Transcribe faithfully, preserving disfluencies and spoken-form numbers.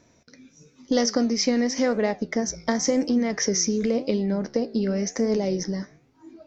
Las condiciones geográficas hacen inaccesible el norte y oeste de la isla.